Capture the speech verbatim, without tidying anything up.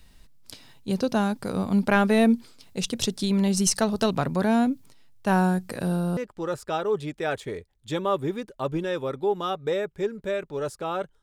Je to tak. On právě ještě předtím, než získal Hotel Barbora, tak uh... પુરસ્કારો જીત્યા છે, જેમાં વિવિધ અભિનય વર્ગોમાં બે ફિલ્મફેર પુરસ્કાર